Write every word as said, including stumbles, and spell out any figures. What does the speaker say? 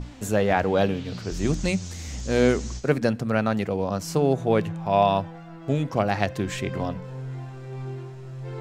ezzel járó előnyökhöz jutni. Röviden tömören annyira van szó, hogy ha munka lehetőség van